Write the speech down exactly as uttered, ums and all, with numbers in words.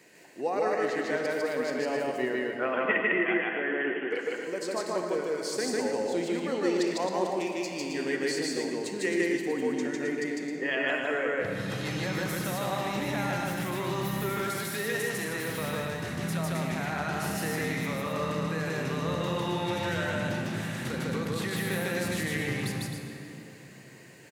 Water is your best friend, stay off the beer. No. Let's talk about the, the single. So you released almost eighteen, your latest single, two days before you turned eighteen? Yeah, that's right. You never saw me have full first fist, but taught me how to save up and low and run. But booked your best dreams.